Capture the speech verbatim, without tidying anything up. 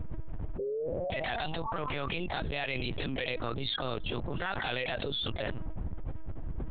Eta kantu propioekin taldearen izenbereko disko txukuna kaleratu zuten.